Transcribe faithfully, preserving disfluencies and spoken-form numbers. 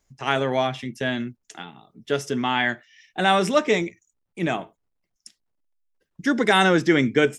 Tyler Washington, uh, Justin Meyer. And I was looking, you know, Drew Pagano is doing good